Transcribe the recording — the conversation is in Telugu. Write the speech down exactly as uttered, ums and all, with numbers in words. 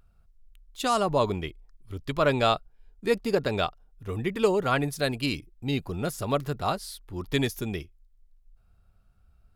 చాలా బాగుంది! వృత్తిపరంగా, వ్యక్తిగతంగా రెండిటిలో రాణించడానికి మీకున్న సమర్థత స్ఫూర్తినిస్తుంది.